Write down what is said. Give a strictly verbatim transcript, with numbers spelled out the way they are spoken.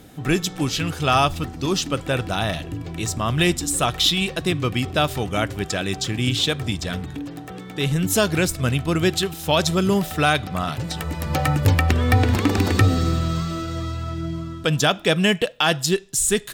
ਬ੍ਰਿਜਭੂਸ਼ਣ ਖਿਲਾਫ ਦੋਸ਼ ਪੱਤਰ ਦਾਇਰ। ਇਸ ਮਾਮਲੇ 'ਚ ਸਾਕਸ਼ੀ ਅਤੇ ਬਬੀਤਾ ਫੋਗਾਟ ਵਿਚਾਲੇ ਛਿੜੀ ਸ਼ਬਦੀ ਜੰਗ ਤੇ ਹਿੰਸਾਗ੍ਰਸਤ ਮਨੀਪੁਰ ਵਿੱਚ ਫੌਜ ਵੱਲੋਂ ਫਲੈਗ ਮਾਰਚ। ਪੰਜਾਬ ਕੈਬਨਿਟ ਅੱਜ ਸਿੱਖ